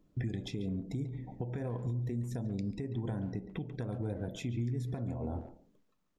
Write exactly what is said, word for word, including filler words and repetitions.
più recenti operò intensamente durante tutta la guerra civile spagnola.